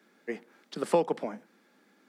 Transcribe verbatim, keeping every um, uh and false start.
to the focal point.